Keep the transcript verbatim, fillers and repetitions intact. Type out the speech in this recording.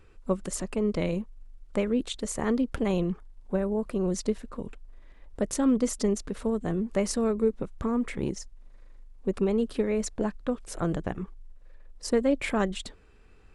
of the second day, they reached a sandy plain where walking was difficult, but some distance before them they saw a group of palm trees, with many curious black dots under them. So they trudged